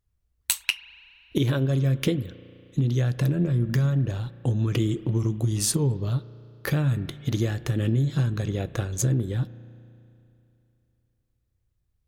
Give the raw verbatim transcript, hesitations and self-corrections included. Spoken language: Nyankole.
Ihanga rya Kenya niryatana na Uganda omuri burugwizooba kandi ryatana n'ihanga rya Tanzania